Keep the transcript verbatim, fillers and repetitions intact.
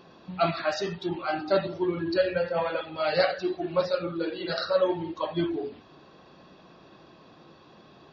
أم حسبتم أن تدخلوا الجنة ولما يأتكم مثل الذين خلوا من قبلكم